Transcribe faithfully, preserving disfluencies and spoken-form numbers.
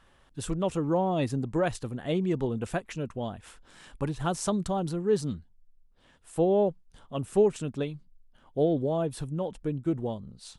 This would not arise in the breast of an amiable and affectionate wife, but it has sometimes arisen. For, unfortunately, all wives have not been good ones.